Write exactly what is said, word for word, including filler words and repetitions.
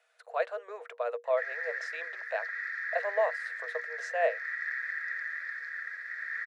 was quite unmoved by the parting and seemed, in fact, at a loss for something to say.